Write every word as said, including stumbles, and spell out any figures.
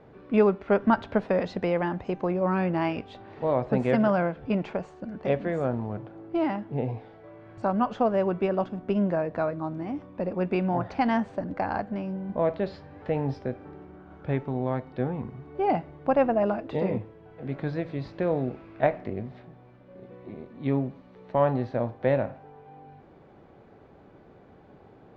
you would pr much prefer to be around people your own age, well, I think with similar every, interests and things. Everyone would. Yeah. Yeah. So I'm not sure there would be a lot of bingo going on there, but it would be more tennis and gardening. Or just things that people like doing. Yeah, whatever they like to yeah. do. Because if you're still active, you'll find yourself better.